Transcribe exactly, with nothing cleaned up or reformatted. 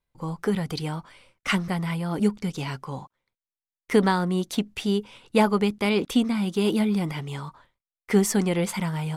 끌어들여 강간하여 욕되게 하고 그 마음이 깊이 야곱의 딸 디나에게 열련하며 그 소녀를 사랑하여